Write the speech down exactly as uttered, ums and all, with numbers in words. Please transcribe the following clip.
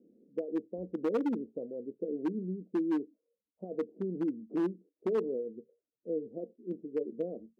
that responsibility to someone to say, we need to have a team who greets children and helps integrate them.